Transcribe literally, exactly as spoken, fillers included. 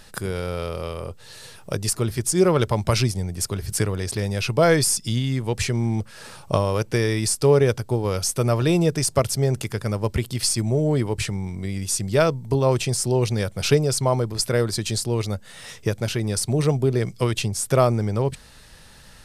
э, дисквалифицировали, по-моему, пожизненно дисквалифицировали, если я не ошибаюсь. И, в общем, э, это история такого становления этой спортсменки, как она вопреки всему, и, в общем, и семья была очень сложной, и отношения с мамой выстраивались очень сложно, и отношения с мужем были очень странными, но, в общем,